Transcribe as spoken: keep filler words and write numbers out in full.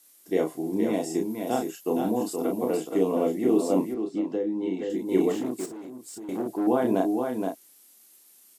встряв в мясе так, что монстра, порожденного вирусом, и дальнейший эволюции буквально